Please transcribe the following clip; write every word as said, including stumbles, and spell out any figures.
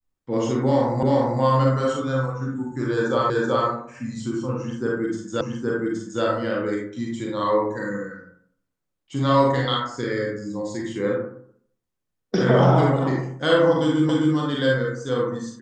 Parce que bon, bon, moi-même personnellement, je trouve que les amis, les amis filles, ce sont juste des petites, juste des petites amies avec qui tu n'as aucun, tu n'as aucun accès, disons, sexuel. Elles vont te demander, elles vont te demander les mêmes services